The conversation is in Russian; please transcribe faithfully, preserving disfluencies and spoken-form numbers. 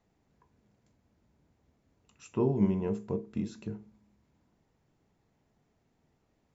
что у меня в подписке